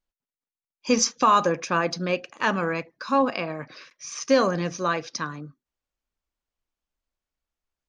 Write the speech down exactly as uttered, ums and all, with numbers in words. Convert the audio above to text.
His father tried to make Emeric co-heir still in his lifetime.